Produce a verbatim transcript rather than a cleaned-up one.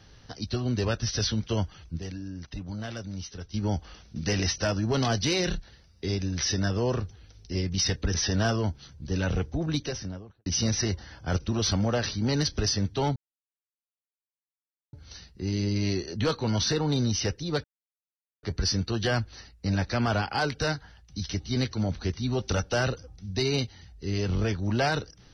y todo un debate este asunto del Tribunal Administrativo del Estado. Y bueno, ayer el senador, eh, vicepresenado de la República, senador jalisciense Arturo Zamora Jiménez, presentó, eh, dio a conocer una iniciativa que presentó ya en la Cámara Alta y que tiene como objetivo tratar de eh, regular